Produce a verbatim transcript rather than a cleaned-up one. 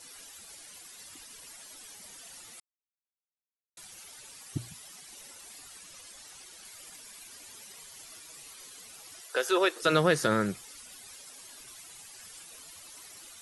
可是会真的会省很